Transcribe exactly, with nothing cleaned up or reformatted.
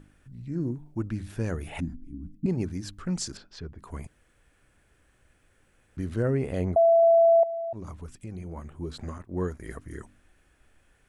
"You would be very happy with any of these princes," said the queen. "Be very angry in love with anyone who is not worthy of you."